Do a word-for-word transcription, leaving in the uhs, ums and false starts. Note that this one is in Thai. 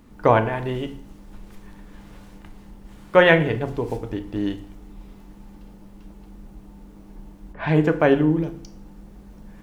ก่อนหน้านี้ก็ยังเห็นทำตัวปกติดีใครจะไปรู้ล่ะ